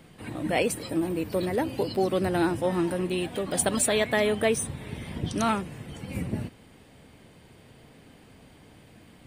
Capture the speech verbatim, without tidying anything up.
Oh, guys, hanggang dito na lang. Puro na lang ako hanggang dito. Basta masaya tayo guys. No?